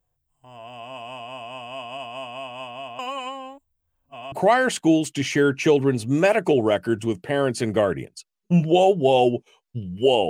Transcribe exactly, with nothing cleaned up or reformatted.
Require schools to share children's medical records with parents and guardians. Whoa, whoa, whoa.